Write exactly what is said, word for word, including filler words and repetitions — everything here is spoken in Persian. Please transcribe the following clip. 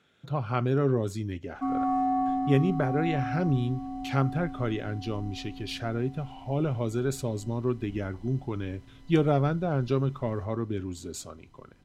تا همه را راضی نگه دارم. یعنی برای همین کمتر کاری انجام میشه که شرایط حال حاضر سازمان رو دگرگون کنه یا روند انجام کارها رو به روز رسانی کنه.